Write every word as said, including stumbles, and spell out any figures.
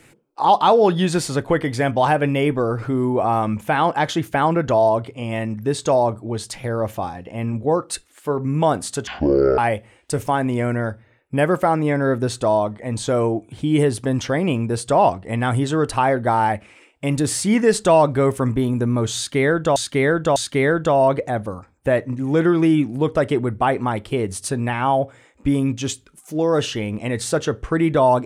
I'll, I will use this as a quick example. I have a neighbor who um, found actually found a dog, and this dog was terrified and worked for months to try to find the owner. Never found the owner of this dog, and so he has been training this dog, and now he's a retired guy. And to see this dog go from being the most scared dog, scared dog, scared dog ever, that literally looked like it would bite my kids, to now being just flourishing, and it's such a pretty dog.